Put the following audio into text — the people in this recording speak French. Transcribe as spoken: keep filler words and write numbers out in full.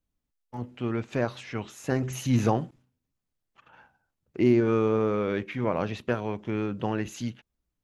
compte le faire sur cinq six ans. Et, euh, et puis voilà, j'espère que dans les six